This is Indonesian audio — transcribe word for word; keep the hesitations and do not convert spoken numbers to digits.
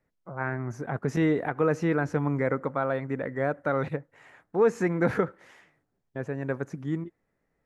Langsung, aku sih, aku lah sih langsung menggaruk kepala yang tidak gatal ya. Pusing tuh. Biasanya dapat segini.